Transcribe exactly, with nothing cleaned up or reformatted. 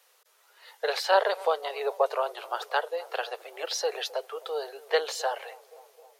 El Sarre fue añadido cuatro años más tarde tras definirse el Estatuto del Sarre.